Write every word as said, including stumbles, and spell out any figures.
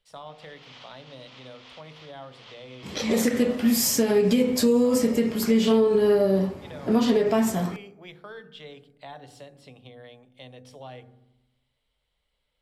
C'était plus euh, ghetto, c'était plus les gens... Euh... Moi, j'aimais pas ça.